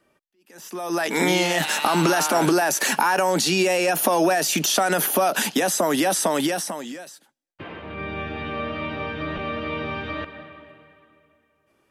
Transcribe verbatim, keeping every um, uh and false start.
Slow like yeah, I'm blessed on blessed. I don't G A F O S. You tryna fuck? Yes on yes on yes on yes.